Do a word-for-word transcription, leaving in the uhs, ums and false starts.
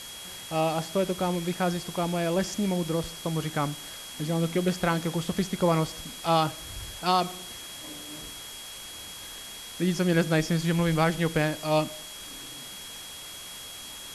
A z toho je to, kam vychází z taková moje lesní moudrost, tomu říkám. Takže mám taky obě stránky, jako sofistikovanost. A, a lidi, co mě neznají, si myslím, že mluvím vážně úplně. A,